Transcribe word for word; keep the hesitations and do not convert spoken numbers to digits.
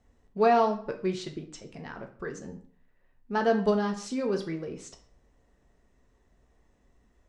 Well, but we should be taken out of prison. Madame Bonacieux was released.